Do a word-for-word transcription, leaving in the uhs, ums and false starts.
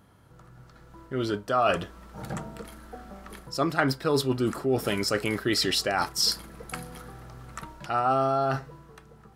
It was a dud. Sometimes pills will do cool things like increase your stats. Uh...